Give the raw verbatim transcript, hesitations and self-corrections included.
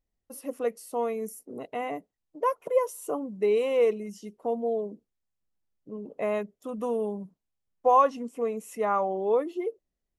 as reflexões, né, é, da criação deles, de como hum, é, tudo pode influenciar hoje,